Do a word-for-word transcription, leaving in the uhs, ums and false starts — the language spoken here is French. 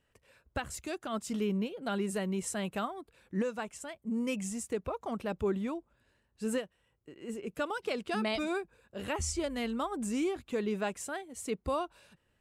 Parce que quand il est né, dans les années cinquante, le vaccin n'existait pas contre la polio. Je veux dire, comment quelqu'un Mais... peut rationnellement dire que les vaccins, c'est pas